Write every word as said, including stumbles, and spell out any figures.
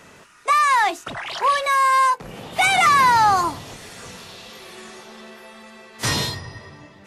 dos, uno, ¡cero!